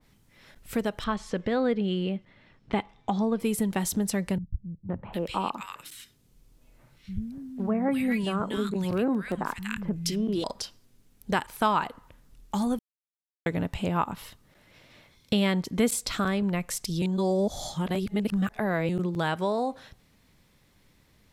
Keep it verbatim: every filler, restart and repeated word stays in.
for the possibility that all of these investments are going to pay, pay off. off. Where are Where you are not you leaving not room, room for that, for that to, to be? Build that thought, all of are going to pay off. And this time next year, new level,